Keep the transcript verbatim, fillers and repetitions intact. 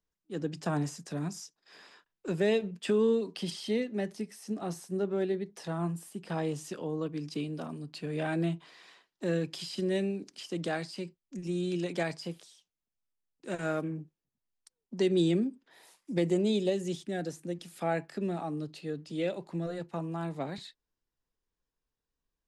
Ya da bir tanesi trans ve çoğu kişi Matrix'in aslında böyle bir trans hikâyesi olabileceğini de anlatıyor. Yani, eee, kişinin, işte, gerçekliğiyle gerçek, emm, demeyeyim, bedeniyle zihni arasındaki farkı mı anlatıyor diye okumalı yapanlar var.